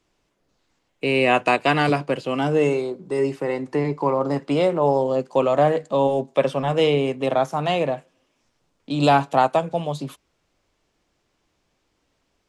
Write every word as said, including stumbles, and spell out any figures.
eh, atacan a las personas de, de diferente color de piel o de color a- o personas de, de raza negra y las tratan como si